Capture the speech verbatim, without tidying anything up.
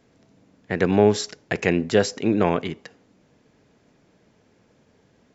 At the most I can just ignore it.